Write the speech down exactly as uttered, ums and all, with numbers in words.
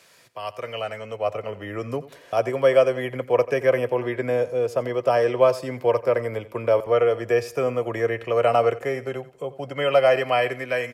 പാത്രങ്ങൾ അനങ്ങുന്നു, പാത്രങ്ങൾ വീഴുന്നു. അധികം വൈകാതെ വീടിന് പുറത്തേക്ക് ഇറങ്ങിയപ്പോൾ വീടിന് സമീപത്ത് അയൽവാസിയും പുറത്തിറങ്ങി നിൽപ്പുണ്ട്. അവർ വിദേശത്ത് നിന്ന് കുടിയേറിയിട്ടുള്ളവരാണ്. അവർക്ക് ഇതൊരു പുതുമയുള്ള കാര്യമായിരുന്നില്ല.